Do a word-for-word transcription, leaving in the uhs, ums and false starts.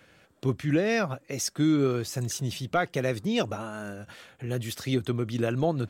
populaire, est-ce que ça ne signifie pas qu'à l'avenir, ben, l'industrie automobile allemande ne